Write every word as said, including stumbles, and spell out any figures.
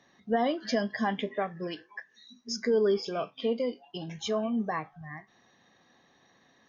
Wellington Country Public School is located in John Bachman.